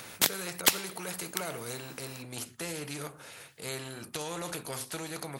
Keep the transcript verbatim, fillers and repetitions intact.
de esta película es que, claro, el, el misterio, el, todo lo que construye como